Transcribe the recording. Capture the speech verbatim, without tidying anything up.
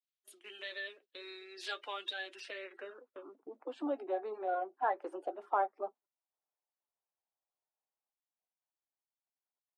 dilleri, e, Japoncaydı, şeydi. Hoşuma gidiyor, bilmiyorum. Herkesin tabii farklı.